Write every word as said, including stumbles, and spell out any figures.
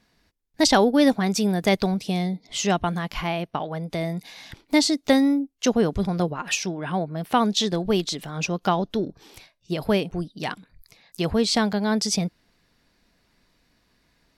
那小乌龟的环境呢，在冬天需要帮它开保温灯，但是灯就会有不同的瓦数，然后我们放置的位置，比方说高度也会不一样，也会像刚刚之前